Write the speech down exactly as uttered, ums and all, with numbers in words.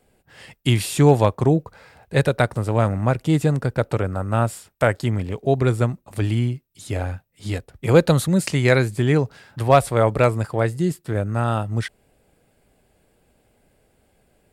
И все вокруг — это так называемый маркетинг, который на нас таким или образом влияет. И в этом смысле я разделил два своеобразных воздействия на мышление.